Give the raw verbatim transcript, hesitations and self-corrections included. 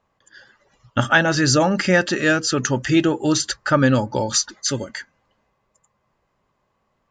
Nach einer Saison kehrte er zur Torpedo Ust-Kamenogorsk zurück.